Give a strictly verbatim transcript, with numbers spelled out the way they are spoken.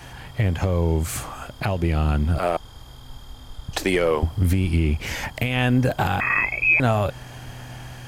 and Hove, Albion. Uh, to the O. V E. And, uh, you know...